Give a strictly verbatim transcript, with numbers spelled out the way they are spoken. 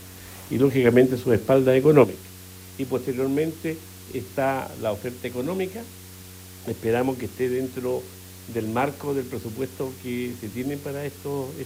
y lógicamente su espalda económica. Y posteriormente está la oferta económica. Esperamos que esté dentro del marco del presupuesto que se tiene para estos